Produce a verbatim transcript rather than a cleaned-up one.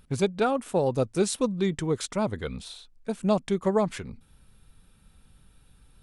is it doubtful that this would lead to extravagance, if not to corruption.